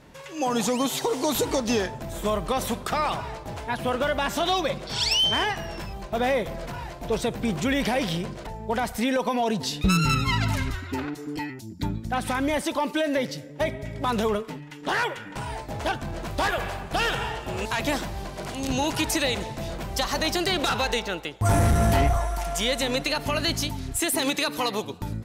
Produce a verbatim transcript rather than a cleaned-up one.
मनीष को स्वर्ग सुख दिए स्वर्ग सुख स्वर्ग बास दौबे अबे तो से पिजुली खाई गोटा स्त्री लोक मरी स्वामी आसी कंप्लेन दे बांध आज्ञा मु किछि देनी जहा देइचंती बाबा देइचंती जी जेमितिका फल देछि से सेमितिका फल भोगु